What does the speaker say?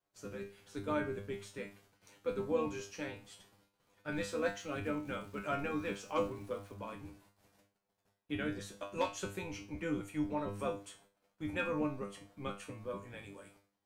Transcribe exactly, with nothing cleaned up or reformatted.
So it's the guy with the big stick. But the world has changed. And this election, I don't know, but I know this, I wouldn't vote for Biden. You know, there's lots of things you can do if you want to vote. We've never won much from voting anyway.